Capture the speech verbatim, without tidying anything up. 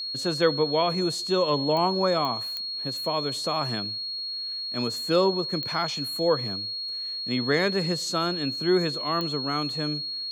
It says there, but while he was still a long way off, his father saw him and was filled with compassion for him. And he ran to his son and threw his arms around him